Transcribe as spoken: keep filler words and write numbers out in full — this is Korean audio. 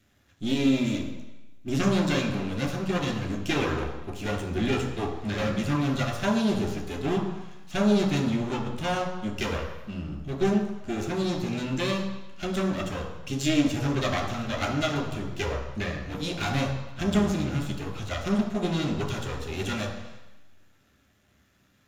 이 미성년자인 경우는 삼 개월이 아니라 육 개월로 그 기간을 좀 늘려주고, 네. 그다음에 미성년자가 성인이 됐을 때도 성인이 된 이후로부터 육 개월, 음. 혹은 그 성인이 됐는데 한정, 아, 저 빚이 재산보다 많다는 걸 안 나고부터 육 개월, 네. 뭐 이 안에 한정 승인을 할 수 있도록 하자. 상속 포기는 못하죠. 예전에